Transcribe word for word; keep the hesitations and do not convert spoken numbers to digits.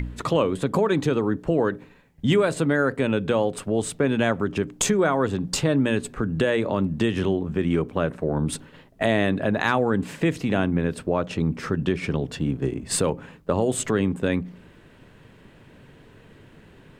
It's close. According to the report, U S American adults will spend an average of two hours and ten minutes per day on digital video platforms and an hour and fifty-nine minutes watching traditional T V. So the whole stream thing.